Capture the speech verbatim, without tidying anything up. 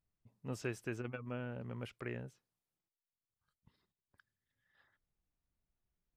Não sei se tens a mesma, a mesma experiência.